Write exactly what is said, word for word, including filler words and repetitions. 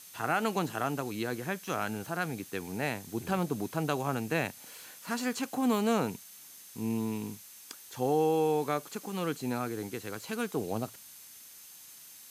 잘하는 건 잘한다고 이야기할 줄 아는 사람이기 때문에 못하면 또 못한다고 하는데 사실 채코너는 음, 저가 채코너를 진행하게 된 게 제가 책을 좀 워낙